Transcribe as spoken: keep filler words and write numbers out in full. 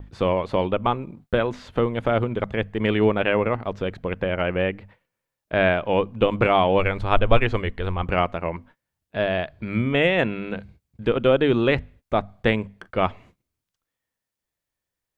så sålde man päls för ungefär hundratrettio miljoner euro, alltså exportera iväg. Eh, och de bra åren så hade det varit så mycket som man pratar om. Eh, men då, då är det ju lätt att tänka